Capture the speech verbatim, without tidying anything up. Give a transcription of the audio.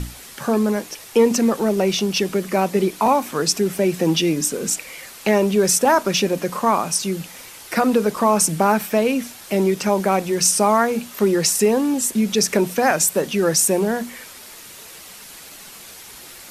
permanent, intimate relationship with God that he offers through faith in Jesus. And you establish it at the cross. You come to the cross by faith and you tell God you're sorry for your sins. You just confess that you're a sinner.